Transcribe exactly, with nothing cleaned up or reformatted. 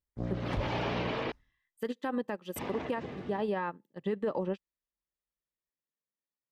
Zaliczamy także skorupiaki, jaja, ryby, orzeszki.